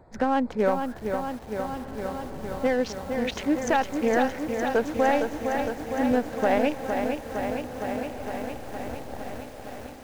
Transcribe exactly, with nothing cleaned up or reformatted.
It's gone too. Gone too. Gone too. Gone too. There's there's two sets here. This way and this way.